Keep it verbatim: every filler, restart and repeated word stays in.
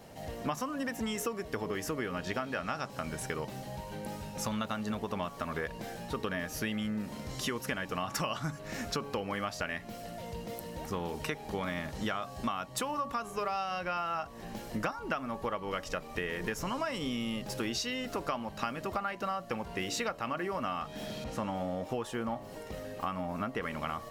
まあそんなに別に急ぐってほど急ぐような時間ではなかったんですけど、そんな感じのこともあったので、ちょっとね睡眠気をつけないとなとはちょっと思いましたね。そう結構ね、いやまあちょうどパズドラがガンダムのコラボが来ちゃって、でその前にちょっと石とかも貯めとかないとなって思って、石が貯まるようなその報酬のあのなんて言えばいいのかな、